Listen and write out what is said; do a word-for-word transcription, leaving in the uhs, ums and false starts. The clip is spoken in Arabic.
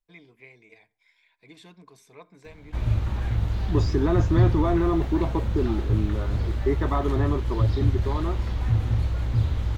الغالي يعني. اجيب شويه مكسرات زي ما بيقولوا كده. بص، اللي انا سمعته بقى ان انا المفروض احط ال- ال- الكيكه بعد ما نعمل الطبقتين بتوعنا.